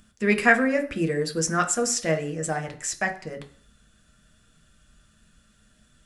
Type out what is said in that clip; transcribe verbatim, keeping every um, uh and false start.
The recovery of Peters was not so steady as I had expected.